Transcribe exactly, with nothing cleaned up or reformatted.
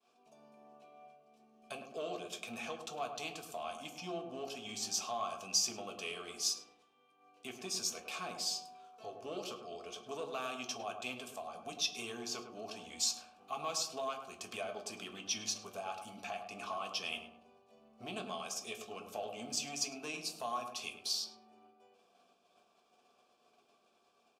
An audit can help to identify if your water use is higher than similar dairies. If this is the case, a water audit will allow you to identify which areas of water use are most likely to be able to be reduced without impacting hygiene. Minimise effluent volumes using these five tips.